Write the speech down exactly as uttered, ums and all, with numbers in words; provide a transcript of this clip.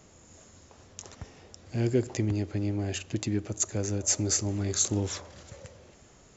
а как ты меня понимаешь кто тебе подсказывает смысл моих слов